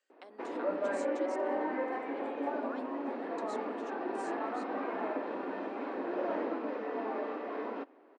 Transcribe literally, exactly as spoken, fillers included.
And just, just add that we can combine momentous questions.